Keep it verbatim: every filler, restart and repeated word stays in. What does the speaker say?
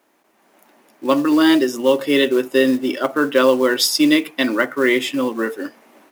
Lumberland is located within the Upper Delaware Scenic and Recreational River.